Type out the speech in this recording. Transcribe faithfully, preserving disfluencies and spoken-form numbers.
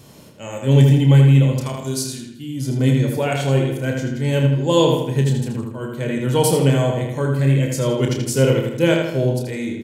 Uh, the only thing you might need on top of this is your keys and maybe a flashlight if that's your jam. Love the Hitch and Timber Card Caddy. There's also now a Card Caddy X L, which instead of a cadet holds a